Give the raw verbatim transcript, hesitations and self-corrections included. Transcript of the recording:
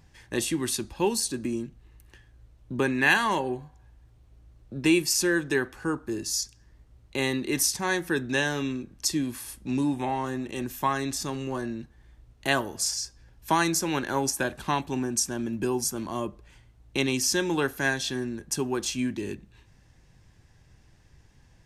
that you were supposed to be. But now they've served their purpose, and it's time for them to f- move on and find someone else. Find someone else that compliments them and builds them up in a similar fashion to what you did.